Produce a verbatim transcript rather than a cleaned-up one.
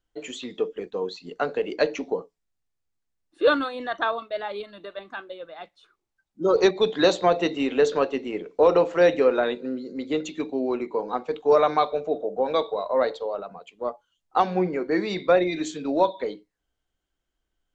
accu s'il te plaît toi aussi ankadi accu quoi fiono inata won bela yenu de ben kambe yobe accu non écoute laisse-moi te dire laisse-moi te dire odo frère jo la mi genti ko woli ko en fait ko wala ma ko foko gonga quoi all right so wala ma tu vois amunyo be wi bari rusundu wokkay